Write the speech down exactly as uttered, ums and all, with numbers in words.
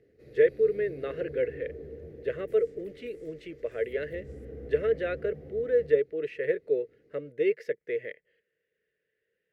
जयपुर में नाहरगढ़ है, जहाँ पर ऊंची ऊंची पहाड़ियाँ हैं, जहाँ जाकर पूरे जयपुर शहर को हम देख सकते हैं।